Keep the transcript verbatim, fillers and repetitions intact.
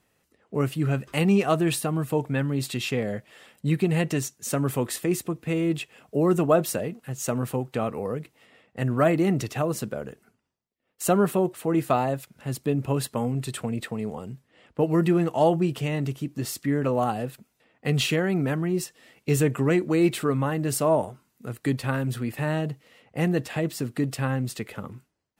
or if you have any other Summerfolk memories to share, you can head to Summerfolk's Facebook page or the website at summerfolk dot org and write in to tell us about it. Summerfolk forty-five has been postponed to twenty twenty-one, but we're doing all we can to keep the spirit alive, and sharing memories is a great way to remind us all of good times we've had and the types of good times to come.